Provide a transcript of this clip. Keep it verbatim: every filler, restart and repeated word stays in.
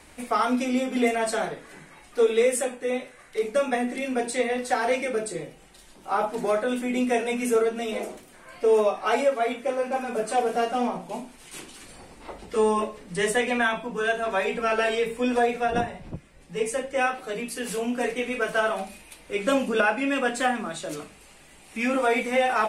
Farm के लिए भी लेना चाह रहे तो ले सकते हैं। एकदम बेहतरीन बच्चे हैं, चारे के बच्चे हैं, आपको बॉटल फीडिंग करने की जरूरत नहीं है। तो आइए व्हाइट कलर का मैं बच्चा बताता हूँ आपको। तो जैसा कि मैं आपको बोला था व्हाइट वाला, ये फुल व्हाइट वाला है, देख सकते हैं आप, करीब से जूम करके भी बता रहा हूँ, एकदम गुलाबी में बच्चा है माशाल्लाह, प्योर व्हाइट है। आप